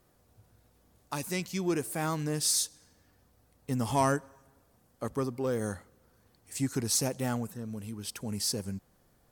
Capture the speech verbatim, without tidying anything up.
I think you would have found this in the heart of Brother Blair if you could have sat down with him when he was twenty-seven.